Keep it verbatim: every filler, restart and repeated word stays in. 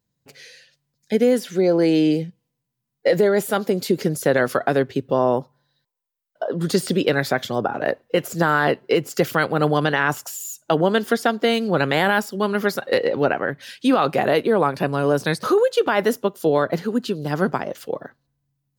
It is really, there is something to consider for other people just to be intersectional about it. It's not, it's different when a woman asks a woman for something, when a man asks a woman for something, whatever. You all get it. You're longtime loyal listeners. Who would you buy this book for and who would you never buy it for?